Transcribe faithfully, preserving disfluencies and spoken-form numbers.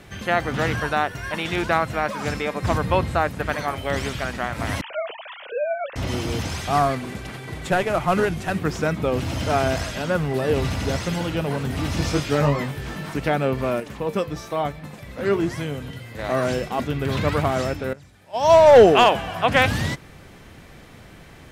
Shaq was ready for that, and he knew down smash was going to be able to cover both sides depending on where he was going to try and land. Um, Shaq at one hundred ten percent though, uh, and then Leo's definitely going to want to use this adrenaline to kind of uh, close out the stock fairly soon. Yeah. All right, opting to recover high right there. Oh! Oh, okay.